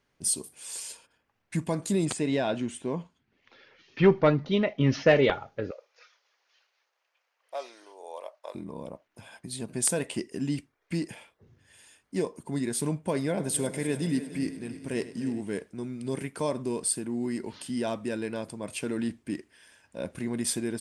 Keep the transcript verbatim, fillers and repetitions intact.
Adesso, più panchine in Serie A, giusto? Più panchine in Serie A, esatto. Allora, allora, bisogna pensare che Lippi, io, come dire, sono un po' ignorante sulla carriera di Lippi nel pre-Juve, non, non ricordo se lui o chi abbia allenato Marcello Lippi eh, prima di sedere